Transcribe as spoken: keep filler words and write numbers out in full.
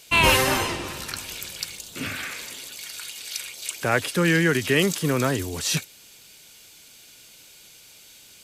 抱きというより元気のないおしっ